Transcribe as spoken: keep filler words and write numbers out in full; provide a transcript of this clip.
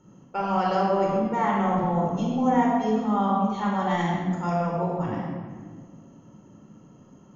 و حالا با این برنامه و این مربی ها می توانند این کار را بکنند.